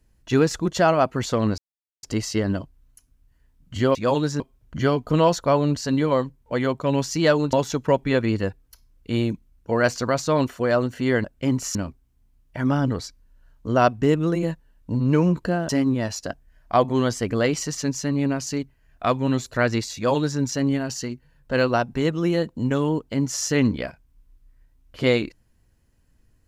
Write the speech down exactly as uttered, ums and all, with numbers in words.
Yo he escuchado a personas diciendo, yo, yo, yo conozco a un señor, o yo conocí a un en su propia vida, y por esta razón fue al infierno. No. Hermanos, la Biblia nunca enseña esto. Algunas iglesias enseñan así, algunas tradiciones enseñan así, pero la Biblia no enseña que